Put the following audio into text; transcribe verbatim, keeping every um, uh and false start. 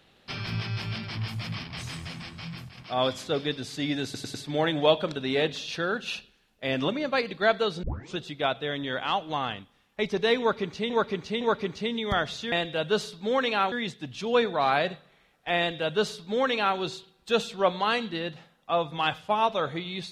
Oh, it's so good to see you this, this morning. Welcome to the Edge Church. And let me invite you to grab those notes that you got there in your outline. Hey, today we're continuing we're continue, we're continuing our series. And uh, this morning our series, The Joyride. And uh, this morning I was just reminded of my father who used